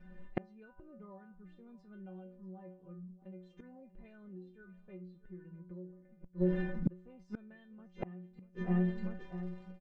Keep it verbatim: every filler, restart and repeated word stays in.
As he opened the door in pursuance of a nod from Lightwood, an extremely pale and disturbed face appeared in the doorway. The face of a man much agitated, much agitated.